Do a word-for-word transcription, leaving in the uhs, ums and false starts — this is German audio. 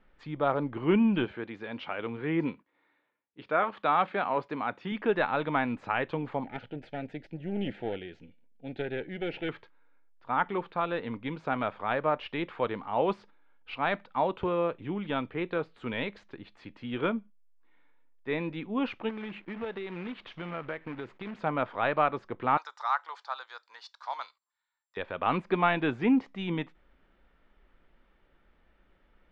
nachvollziehbaren Gründe für diese Entscheidung reden. Ich darf dafür aus dem Artikel der Allgemeinen Zeitung vom achtundzwanzigsten Juni vorlesen. Unter der Überschrift »Traglufthalle im Gimsheimer Freibad steht vor dem Aus« schreibt Autor Julian Peters zunächst, ich zitiere, »Denn die ursprünglich über dem Nichtschwimmerbecken des Gimsheimer Freibades geplante Traglufthalle wird nicht kommen. Der Verbandsgemeinde sind die mit